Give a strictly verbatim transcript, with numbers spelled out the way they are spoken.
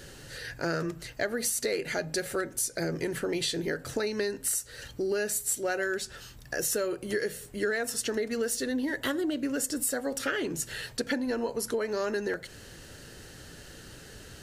Um, every state had different um, information here, claimants, lists, letters. So your, if your ancestor may be listed in here, and they may be listed several times, depending on what was going on in their